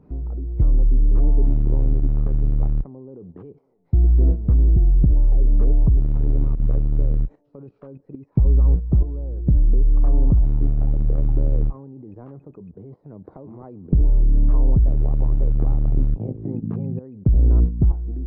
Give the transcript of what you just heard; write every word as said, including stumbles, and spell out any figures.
I be counting up these bands, they be blowing me crickets like I'm a little bitch. It's been a minute. Hey, bitch, I'm just calling my birthday. Show the shrug to these hoes, I don't show love. Bitch calling my streets like a bed bug. I don't need designer, fuck a bitch, and I'm pro like bitch. I don't want that wop, I want that guap. I be dancing in bands every day, non-stop. You be